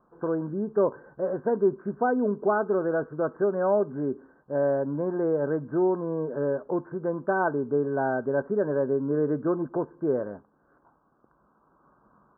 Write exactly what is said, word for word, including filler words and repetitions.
nostro invito. Eh, senti, ci fai un quadro della situazione oggi eh, nelle regioni eh, occidentali della, della Siria, nelle, nelle regioni costiere?